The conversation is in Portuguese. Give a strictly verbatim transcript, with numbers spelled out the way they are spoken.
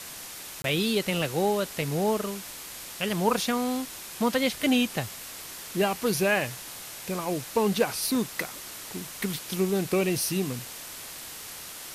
Bahia, tem lagoa, tem morro. Olha, morros são montanhas pequenitas. Já, pois é. Tem lá o Pão de Açúcar, com o Cristo Redentor em cima.